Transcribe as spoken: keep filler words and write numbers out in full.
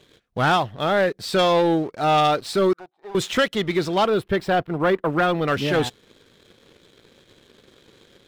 Wow. All right. So, uh, so it was tricky because a lot of those picks happened right around when our yeah. show.